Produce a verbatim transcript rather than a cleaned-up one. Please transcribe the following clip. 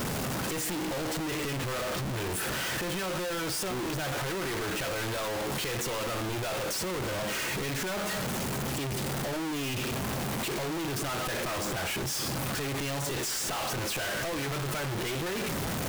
It's the ultimate interrupt move. Because, you know, there are some who's not priority over each other, and they'll cancel another move out that's slower than it. Interrupt is only, only does not affect final smashes. So anything else, it stops in its track. Oh, you're about to find the Daybreak?